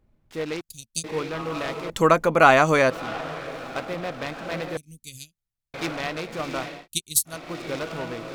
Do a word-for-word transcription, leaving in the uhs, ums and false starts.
ਬੱਚੇ ਲਈ ਖਾਤਾ ਖੋਲ੍ਹਣ ਨੂੰ ਲੈ ਕੇ ਥੋੜ੍ਹਾ ਘਬਰਾਇਆ ਹੋਇਆ ਸੀ ਅਤੇ ਮੈਂ ਬੈਂਕ ਮੈਨੇਜਰ ਨੂੰ ਕਿਹਾ ਕਿ ਮੈਂ ਨਹੀਂ ਚਾਹੁੰਦਾ ਕਿ ਇਸ ਨਾਲ ਕੁਝ ਗਲਤ ਹੋਵੇ।